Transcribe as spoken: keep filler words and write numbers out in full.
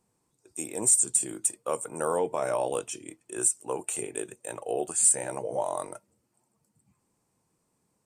The Institute of Neurobiology is located in Old San Juan.